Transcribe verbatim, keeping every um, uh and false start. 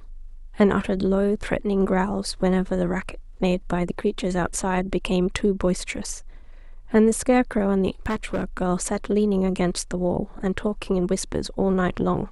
and uttered low, threatening growls whenever the racket made by the creatures outside became too boisterous, and the Scarecrow and the Patchwork Girl sat leaning against the wall and talking in whispers all night long.